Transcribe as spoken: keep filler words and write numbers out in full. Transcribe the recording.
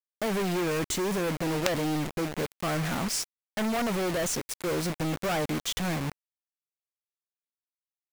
Every year or two there had been a wedding in the big brick farmhouse, and one of old Essex girls had been the bride each time.